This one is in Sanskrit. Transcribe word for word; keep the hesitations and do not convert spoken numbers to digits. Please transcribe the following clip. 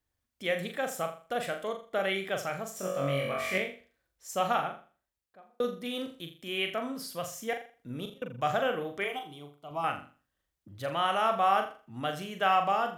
सप्तत्यधिकसप्तशतोत्तरैकसहस्रतमे वर्षे सः कमरुद्दीन् इत्येतं स्वस्य मीर् बहर् रूपेण नियुक्तवान्, जमालाबाद् मजीदाबाद्